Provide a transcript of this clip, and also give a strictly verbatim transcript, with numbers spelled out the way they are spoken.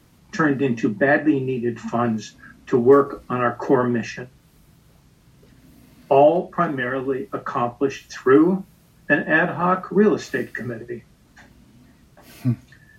turned into badly needed funds to work on our core mission, all primarily accomplished through an ad hoc real estate committee. Hmm.